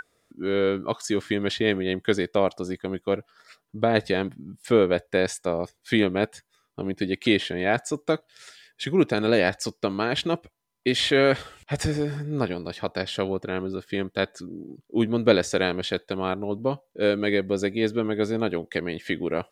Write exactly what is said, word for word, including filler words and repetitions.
ö, akciófilmes élményeim közé tartozik, amikor bátyám fölvette ezt a filmet, amit ugye későn játszottak, és akkor utána lejátszottam másnap, és ö, hát nagyon nagy hatással volt rám ez a film, tehát úgymond beleszerelmesedtem Arnoldba, ö, meg ebbe az egészbe, meg azért nagyon kemény figura.